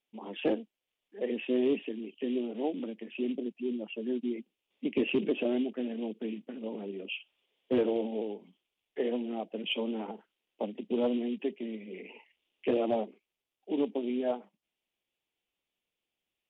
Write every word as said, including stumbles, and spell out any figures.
vamos a hacer. Ese es el misterio del hombre, que siempre tiende a hacer el bien y que siempre sabemos que debemos pedir perdón a Dios. Pero era una persona particularmente que, que daba, uno podía